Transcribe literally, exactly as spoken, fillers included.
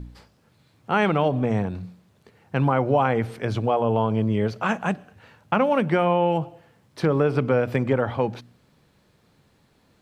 I am an old man, and my wife is well along in years. I, I, I don't want to go to Elizabeth and get her hopes